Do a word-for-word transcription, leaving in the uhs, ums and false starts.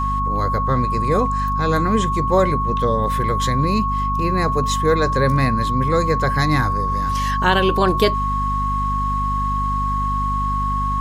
που αγαπάμε και δυο, αλλά νομίζω και η πόλη που το φιλοξενεί είναι από τις πιο λατρεμένες. Μιλώ για τα Χανιά βέβαια. Άρα λοιπόν και